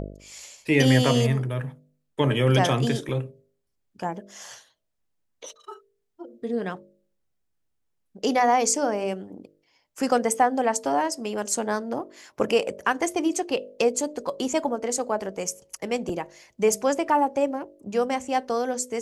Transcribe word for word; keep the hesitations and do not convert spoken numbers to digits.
Sí, el mío Y también, claro. Bueno, yo lo he hecho claro, antes, y claro. claro, perdona. Y nada, eso, em, fui contestándolas todas, me iban sonando, porque antes te he dicho que he hecho, hice como tres o cuatro tests. Es mentira. Después de cada tema, yo me hacía todos los tests